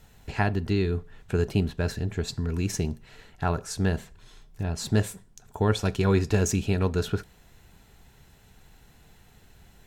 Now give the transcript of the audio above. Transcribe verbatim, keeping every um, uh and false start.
had to do for the team's best interest in releasing Alex Smith. Uh, Smith, of course, like he always does, he handled this with